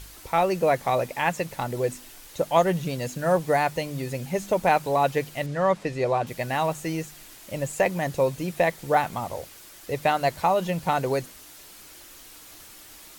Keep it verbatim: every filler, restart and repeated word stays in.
polyglycolic acid conduits to autogenous nerve grafting using histopathologic and neurophysiologic analyses in a segmental defect rat model. They found that collagen conduits